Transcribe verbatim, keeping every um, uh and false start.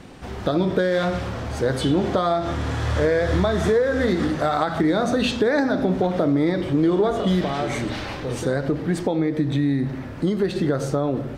Tá no T E A, certo? Se não tá, é, mas ele, a, a criança externa comportamentos neuroatípicos, certo? Principalmente de investigação